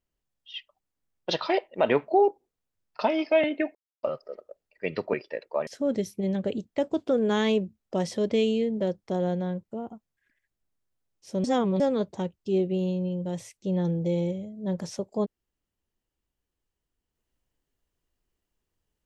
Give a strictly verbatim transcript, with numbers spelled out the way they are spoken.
じゃあ、かい、まあ、旅行、海外旅行だったら、逆にどこ行きたいとかあります？そうですね。なんか行ったことない場所で言うんだったら、なんか、その、じゃあ、もちろん宅急便が好きなんで、なんかそこ